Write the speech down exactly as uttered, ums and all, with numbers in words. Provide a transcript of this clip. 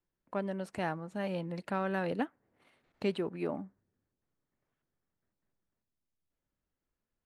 cuando nos quedamos ahí en el Cabo La Vela, que llovió.